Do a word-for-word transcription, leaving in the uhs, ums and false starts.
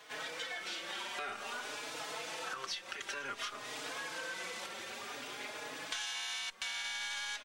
Oh. How did you pick that up from?